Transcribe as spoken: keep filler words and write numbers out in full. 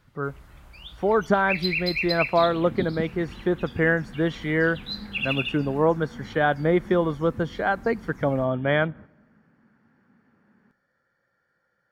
Four times he's made the N F R, looking to make his fifth appearance this year. Number two in the world, Mister Shad Mayfield is with us. Shad, thanks for coming on, man.